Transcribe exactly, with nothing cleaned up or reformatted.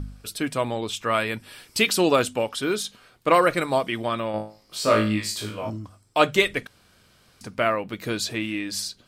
two-time All-Australian, ticks all those boxes, but I reckon it might be one or so years too long. I get the, the barrel because he is